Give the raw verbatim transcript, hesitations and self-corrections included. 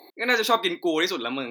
ก็น่าจะชอบกินกูที่สุดละมึง